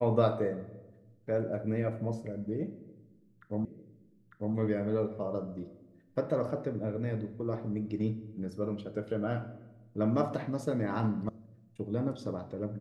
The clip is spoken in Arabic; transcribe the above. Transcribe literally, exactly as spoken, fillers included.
موضوع تاني. تخيل الأغنياء في مصر قد إيه هم هم بيعملوا الحوارات دي. فأنت لو خدت من الأغنياء دول كل واحد مية جنيه بالنسبة له مش هتفرق معاه. لما أفتح مثلا يا عم شغلانة ب سبعة آلاف